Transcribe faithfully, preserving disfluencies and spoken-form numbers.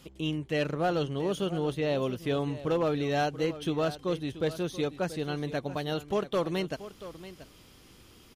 intervalos nubosos, nubosidad de evolución, probabilidad de chubascos dispersos y ocasionalmente acompañados por tormenta.